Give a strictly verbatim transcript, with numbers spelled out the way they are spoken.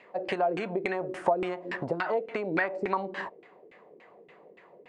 खिलाड़ी ही बिकने वाली है, जहां एक टीम मैक्सिमम